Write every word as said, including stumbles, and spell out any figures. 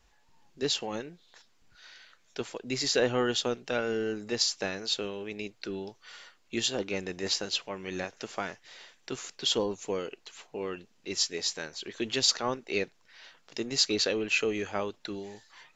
This one, to fo- this is a horizontal distance, so we need to use again the distance formula to find to f- to solve for for its distance. We could just count it, but in this case, I will show you how to